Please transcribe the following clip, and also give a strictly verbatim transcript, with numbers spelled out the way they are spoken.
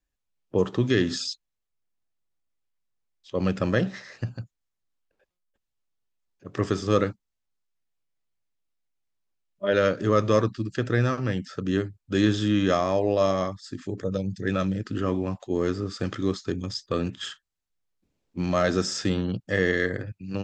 Português. Sua mãe também? É professora? Olha, eu adoro tudo que é treinamento, sabia? Desde aula, se for para dar um treinamento de alguma coisa, eu sempre gostei bastante. Mas assim, é, não